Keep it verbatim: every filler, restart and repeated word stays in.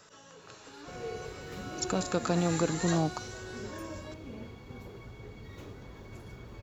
сказка конек горбунок